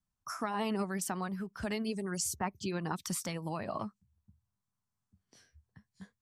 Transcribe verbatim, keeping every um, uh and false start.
crying over someone who couldn't even respect you enough to stay loyal.